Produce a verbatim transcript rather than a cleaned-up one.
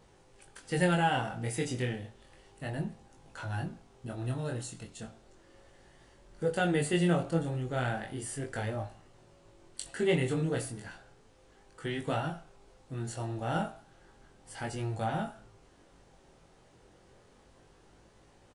재생하라 메시지를 하는 강한 명령어가 될 수 있겠죠. 그렇다면 메시지는 어떤 종류가 있을까요? 크게 네 종류가 있습니다. 글과 음성과 사진과